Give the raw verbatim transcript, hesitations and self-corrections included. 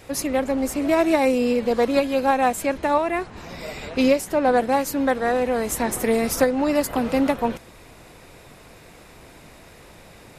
Auxiliar domiciliaria y debería llegar a cierta hora y esto la verdad es un verdadero desastre. Estoy muy descontenta con